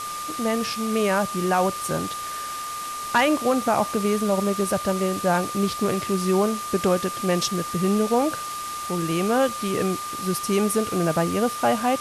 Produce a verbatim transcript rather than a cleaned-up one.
Menschen mehr, die laut sind. Ein Grund war auch gewesen, warum wir gesagt haben, wir sagen, nicht nur Inklusion bedeutet Menschen mit Behinderung, Probleme, die im System sind und in der Barrierefreiheit,